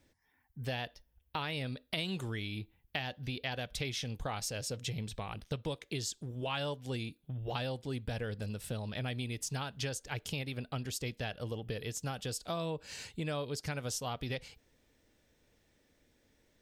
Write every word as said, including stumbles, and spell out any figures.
that I am angry at the adaptation process of James Bond. The book is wildly, wildly better than the film. And I mean, it's not just, I can't even understate that a little bit. It's not just, oh, you know, it was kind of a sloppy day.